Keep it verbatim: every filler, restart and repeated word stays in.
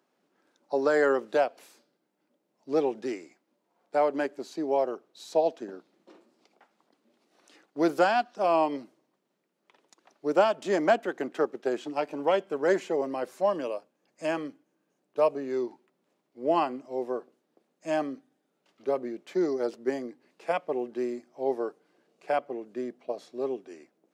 a layer of depth, little d. That would make the seawater saltier. With that, um, with that geometric interpretation, I can write the ratio in my formula, M W one over M W two, as being capital D over capital D plus little d.